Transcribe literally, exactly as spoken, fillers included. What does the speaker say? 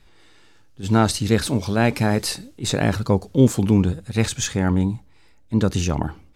Dus naast die rechtsongelijkheid is er eigenlijk ook onvoldoende rechtsbescherming en dat is jammer.